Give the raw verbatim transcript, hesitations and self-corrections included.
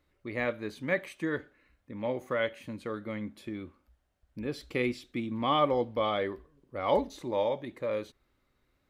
we have this mixture. The mole fractions are going to, in this case, be modeled by Raoult's law, because